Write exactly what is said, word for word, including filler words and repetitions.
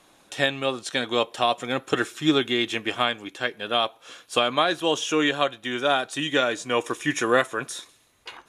ten mil that's going to go up top. We're going to put a feeler gauge in behind when we tighten it up. So I might as well show you how to do that so you guys know for future reference.